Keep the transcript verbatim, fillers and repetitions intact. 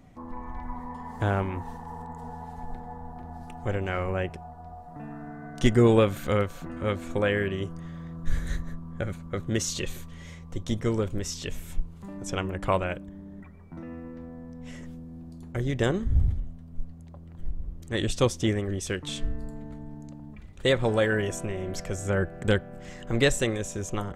um, I don't know, like, giggle of, of, of hilarity, of, of mischief. The giggle of mischief. That's what I'm gonna call that. Are you done? No, you're still stealing research. They have hilarious names because they're they're. I'm guessing this is not